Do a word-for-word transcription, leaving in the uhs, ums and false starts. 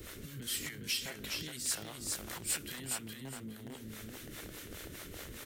Monsieur Jacques Chélissa, pour soutenir la